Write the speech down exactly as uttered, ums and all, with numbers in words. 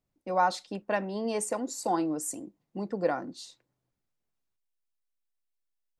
Eu acho que pra mim esse é um sonho assim, muito grande.